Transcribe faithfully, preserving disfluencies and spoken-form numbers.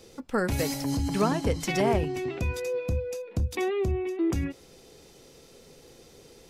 Perfect. Drive it today.